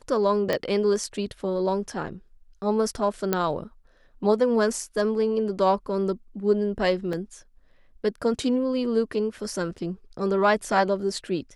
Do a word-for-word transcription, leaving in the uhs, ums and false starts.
along that endless street for a long time, almost half an hour, more than once stumbling in the dark on the wooden pavement, but continually looking for something on the right side of the street,